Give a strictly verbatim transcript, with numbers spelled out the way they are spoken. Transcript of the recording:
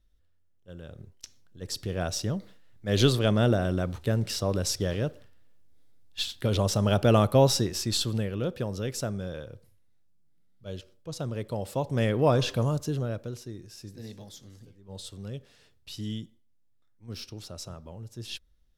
le, le, l'expiration, mais juste vraiment la, la boucane qui sort de la cigarette. Je, genre, ça me rappelle encore ces, ces souvenirs-là, puis on dirait que ça me... Ben, pas ça me réconforte, mais ouais, je commence, tu sais, je me rappelle ces... ces c'est des bons souvenirs. C'est des bons souvenirs. Puis, moi, je trouve que ça sent bon, tu sais.